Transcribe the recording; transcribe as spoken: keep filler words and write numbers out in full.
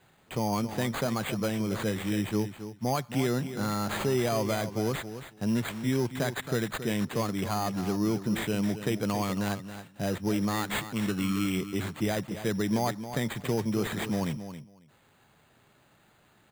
time. Thanks so much for being with us as usual. Mike Gearan, uh, C E O of AgForce, and this fuel tax credit scheme trying to be halved is a real concern. We'll keep an eye on that as we march into the year. It's the eighth of February. Mike, thanks for talking to us this morning.